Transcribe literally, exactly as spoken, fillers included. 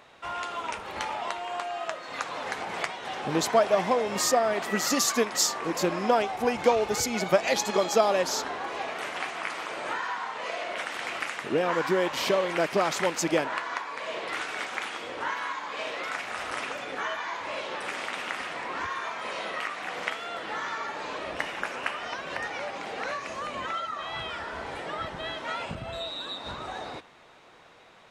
And despite the home side's resistance, it's a ninth league goal this season for Esther Gonzalez. Real Madrid showing their class once again.